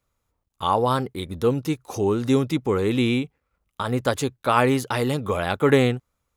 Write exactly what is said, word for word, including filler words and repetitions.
आवान एकदम ती खोल देंवती पळयली आनी ताचें काळीज आयलें गळ्याकडेन.